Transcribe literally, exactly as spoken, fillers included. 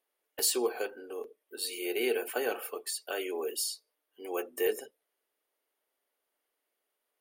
Asewḥel n uzyirir Firefox iOS n waddad.